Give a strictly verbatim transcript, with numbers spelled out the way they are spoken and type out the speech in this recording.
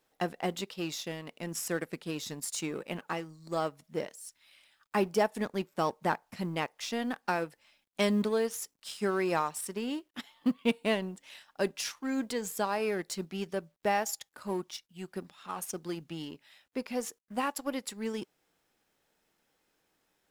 of education and certifications too. And I love this. I definitely felt that connection of endless curiosity and a true desire to be the best coach you can possibly be, because that's what it's really